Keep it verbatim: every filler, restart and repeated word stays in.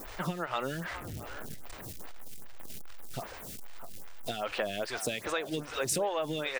Hunter x Hunter. Okay, I was gonna say, because like, well, like solo leveling,